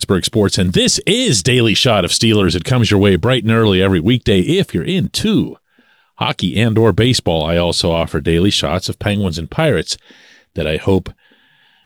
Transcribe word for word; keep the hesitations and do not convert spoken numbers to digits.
Pittsburgh Sports, and this is Daily Shot of Steelers. It comes your way bright and early every weekday if you're into hockey and or baseball. I also offer daily shots of Penguins and Pirates that I hope